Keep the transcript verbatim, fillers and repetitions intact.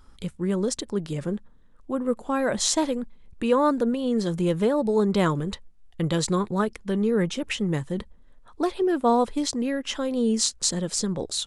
if realistically given, would require a setting beyond the means of the available endowment, and does not like the Near Egyptian method, let him evolve his Near Chinese set of symbols.